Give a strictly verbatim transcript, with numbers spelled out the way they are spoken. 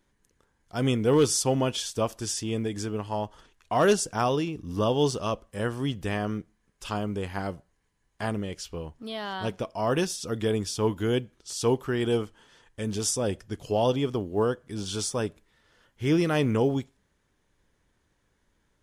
I mean, there was so much stuff to see in the exhibit hall. Artist Alley levels up every damn time they have Anime Expo. Yeah. Like, the artists are getting so good, so creative, and just, like, the quality of the work is just, like, Haley and I know we